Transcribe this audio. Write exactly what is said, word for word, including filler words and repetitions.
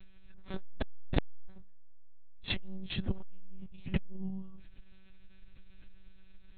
Change the way you